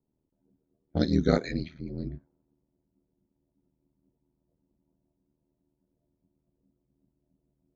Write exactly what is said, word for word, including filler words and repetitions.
Thought you got any feeling?